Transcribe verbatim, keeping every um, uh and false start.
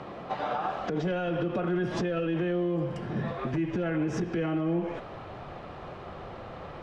Takže do Pardubic přijel Liviu Dieter Nesipianu.